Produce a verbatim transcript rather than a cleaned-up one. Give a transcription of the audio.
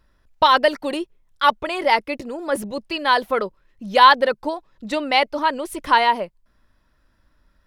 ਪਾਗਲ ਕੁੜੀ, ਆਪਣੇ ਰੈਕੇਟ ਨੂੰ ਮਜ਼ਬੂਤੀ ਨਾਲ ਫੜੋ। ਯਾਦ ਰੱਖੋ ਜੋ ਮੈਂ ਤੁਹਾਨੂੰ ਸਿਖਾਇਆ ਹੈ।